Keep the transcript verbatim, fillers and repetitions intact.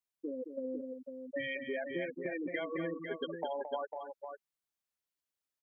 The Afghanistan government is a fall apart.